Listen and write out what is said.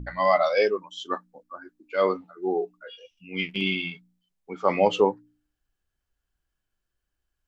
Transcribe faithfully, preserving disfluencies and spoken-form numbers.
se llama Varadero, no sé si lo has, lo has escuchado, es algo muy, muy famoso.